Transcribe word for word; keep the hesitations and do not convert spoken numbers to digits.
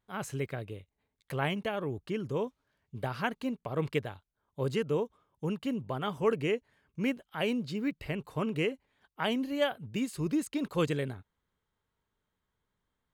ᱟᱸᱥ ᱞᱮᱠᱟᱜᱮ, ᱠᱞᱟᱭᱮᱱᱴ ᱟᱨ ᱩᱠᱤᱞ ᱫᱚ ᱰᱟᱦᱟᱨ ᱠᱤᱱ ᱯᱟᱨᱚᱢ ᱠᱮᱫᱟ ᱚᱡᱮᱫᱚ ᱩᱱᱠᱤᱱ ᱵᱟᱱᱟ ᱦᱚᱲᱜᱮ ᱢᱤᱫ ᱟᱹᱭᱤᱱᱡᱤᱵᱤ ᱴᱷᱮᱱ ᱠᱷᱚᱱᱜᱮ ᱟᱹᱭᱤᱱ ᱨᱮᱭᱟᱜ ᱫᱤᱥᱼᱦᱩᱫᱤᱥ ᱠᱤᱱ ᱠᱷᱚᱡ ᱞᱮᱱᱟ ᱾